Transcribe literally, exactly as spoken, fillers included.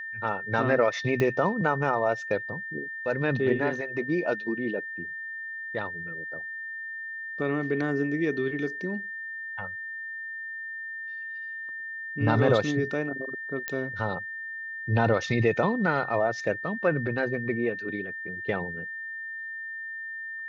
हाँ, ना मैं हाँ। रोशनी देता हूँ ना मैं आवाज करता हूँ, पर मैं ठीक बिना है। जिंदगी अधूरी लगती हूँ। क्या हूँ मैं, बताओ। पर मैं बिना जिंदगी अधूरी लगती हूँ। हाँ। ना ना मैं रोशनी रोशनी, देता है ना आवाज करता है। हाँ, ना रोशनी देता हूँ ना आवाज करता हूँ, पर बिना जिंदगी अधूरी लगती हूँ। क्या हूँ मैं?